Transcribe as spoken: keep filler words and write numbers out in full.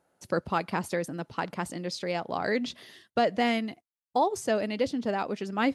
for podcasters and the podcast industry at large. But then also, in addition to that, which is my